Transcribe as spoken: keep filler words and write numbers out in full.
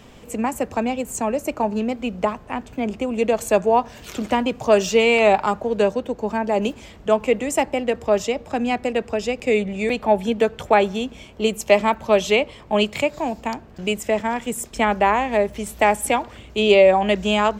Effectivement, cette première édition-là, c'est qu'on vient mettre des dates en finalité au lieu de recevoir tout le temps des projets en cours de route au courant de l'année. Donc, deux appels de projets. Premier appel de projet qui a eu lieu et qu'on vient d'octroyer les différents projets. On est très contents des différents récipiendaires. Félicitations et on a bien hâte